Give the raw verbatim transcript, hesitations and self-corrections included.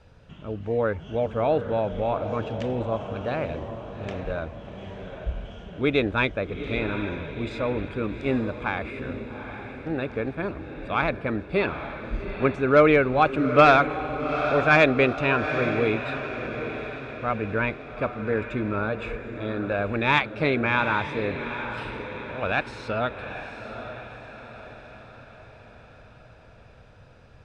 Old boy Walter Oswald bought a bunch of bulls off my dad, and uh, we didn't think they could pen them, and we sold them to them in the pasture, and they couldn't pen them. So I had to come and pen them. Went to the rodeo to watch them buck. Of course, I hadn't been in town three weeks. Probably drank a couple of beers too much, and uh, when the act came out, I said, "Oh, that sucked."